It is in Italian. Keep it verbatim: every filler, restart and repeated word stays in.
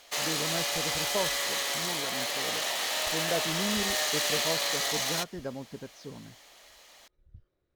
Devono essere proposte, non lamentele, fondati numeri e proposte appoggiate da molte persone.